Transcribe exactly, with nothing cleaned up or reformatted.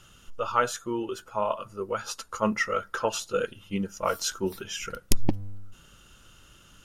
The high school is part of the West Contra Costa Unified School District.